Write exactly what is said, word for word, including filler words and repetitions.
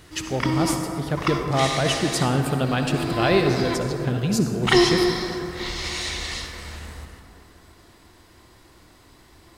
gesprochen hast. Ich habe hier ein paar Beispielzahlen von der Mein Schiff drei, es ist jetzt also kein riesengroßes Schiff.